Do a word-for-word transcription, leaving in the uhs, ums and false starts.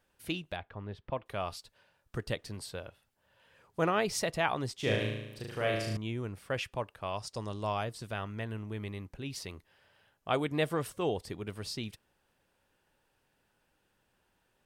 feedback on this podcast, Protect and Serve. When I set out on this journey to create a new and fresh podcast on the lives of our men and women in policing, I would never have thought it would have received